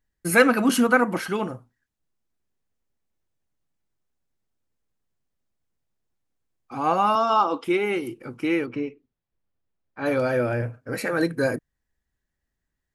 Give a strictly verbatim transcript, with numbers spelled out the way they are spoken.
ازاي ما جابوش يدرب برشلونه؟ اه، اوكي اوكي اوكي. ايوه ايوه ايوه يا باشا، عيب عليك ده.